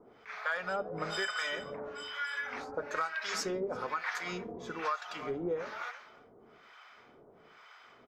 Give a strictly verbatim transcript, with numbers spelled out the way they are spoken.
कायनात मंदिर में संक्रांति से हवन की शुरुआत की गई है।